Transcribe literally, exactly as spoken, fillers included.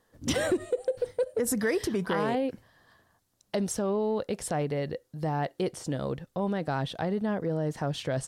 It's great to be great. I am so excited that it snowed. Oh my gosh. I did not realize how stressed